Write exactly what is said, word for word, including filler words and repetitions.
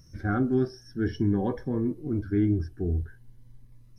Fernbus zwischen Nordhorn und Regensburg.